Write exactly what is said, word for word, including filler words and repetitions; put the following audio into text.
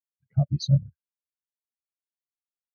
the copy center.